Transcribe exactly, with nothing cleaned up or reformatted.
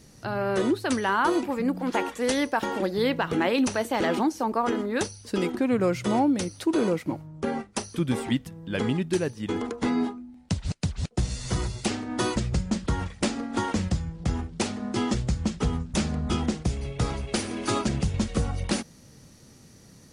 Euh, nous sommes là, vous pouvez nous contacter par courrier, par mail ou passer à l'agence, c'est encore le mieux. Ce n'est que le logement, mais tout le logement. Tout de suite, la minute de la D I L.